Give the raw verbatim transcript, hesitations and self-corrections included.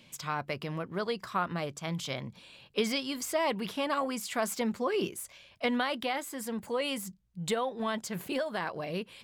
topic, and what really caught my attention is that you've said we can't always trust employees. And my guess is employees don't want to feel that way